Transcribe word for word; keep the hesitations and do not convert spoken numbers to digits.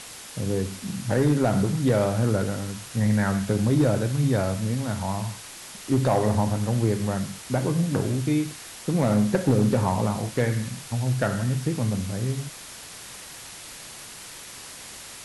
phải làm đúng giờ, hay là ngày nào từ mấy giờ đến mấy giờ, miễn là họ yêu cầu là hoàn thành công việc và đáp ứng đủ cái tức là chất lượng cho họ là ok, không không cần nhất thiết là mình phải